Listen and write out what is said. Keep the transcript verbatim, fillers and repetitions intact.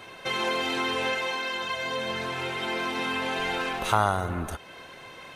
پند